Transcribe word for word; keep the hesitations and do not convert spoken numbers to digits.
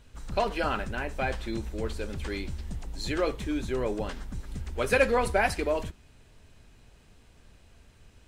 Call John at nine five two, four seven three, zero two zero one. Wayzata Girls Basketball